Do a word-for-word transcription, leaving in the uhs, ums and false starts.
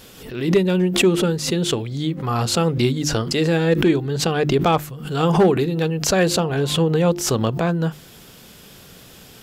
雷电将军就算先手一，马上叠一层，接下来队友们上来叠 buff， 然后雷电将军再上来的时候呢，要怎么办呢？